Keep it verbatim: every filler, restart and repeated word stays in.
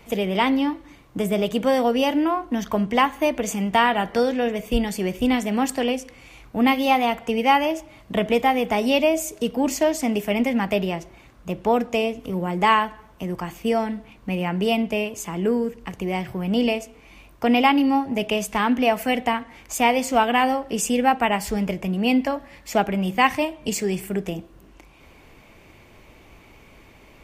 del año, desde el equipo de gobierno nos complace presentar a todos los vecinos y vecinas de Móstoles una guía de actividades repleta de talleres y cursos en diferentes materias: deportes, igualdad, educación, medio ambiente, salud, actividades juveniles, con el ánimo de que esta amplia oferta sea de su agrado y sirva para su entretenimiento, su aprendizaje y su disfrute.